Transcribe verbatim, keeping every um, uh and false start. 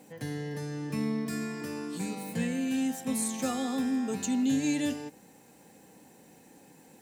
Your faith was strong, but you needed